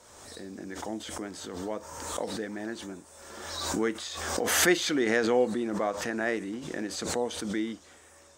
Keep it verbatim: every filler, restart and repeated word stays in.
and, and the consequences of what of their management, which officially has all been about ten eighty, and it's supposed to be